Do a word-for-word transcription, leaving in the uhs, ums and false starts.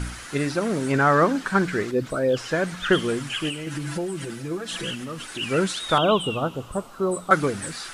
It is only in our own country that by a sad privilege we may behold the newest and most diverse styles of architectural ugliness